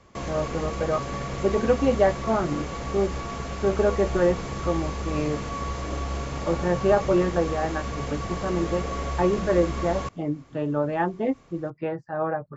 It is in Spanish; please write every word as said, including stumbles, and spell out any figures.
todo, todo, pero pues yo creo que ya con, tú, tú creo que tú eres como que, o sea, sí apoyas la idea en la que pues justamente hay diferencias entre lo de antes y lo que es ahora,